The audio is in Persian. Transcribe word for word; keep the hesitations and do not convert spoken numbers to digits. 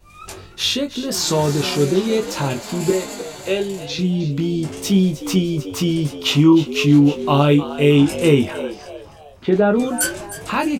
شکل ساده شده ترکیب ال جی بی تی تی تی کیو کیو آی ای ای هست که در اون هر یک